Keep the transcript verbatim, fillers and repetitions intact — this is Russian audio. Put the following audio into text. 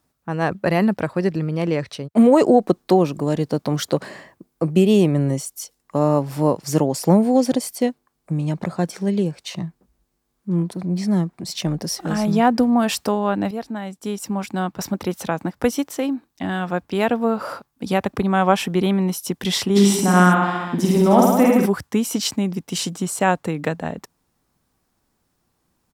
Она реально проходит для меня легче. Мой опыт тоже говорит о том, что беременность э, в взрослом возрасте у меня проходила легче. Ну, не знаю, с чем это связано. Я думаю, что, наверное, здесь можно посмотреть с разных позиций. Во-первых, я так понимаю, ваши беременности пришлись на девяностые, двухтысячные, две тысячи десятые годы.